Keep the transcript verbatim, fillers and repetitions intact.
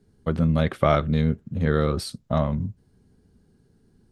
more than like five new heroes. Um,